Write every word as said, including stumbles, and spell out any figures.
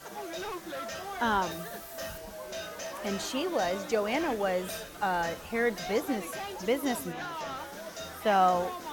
Um, and she was, Joanna was uh, Herod's business business manager. So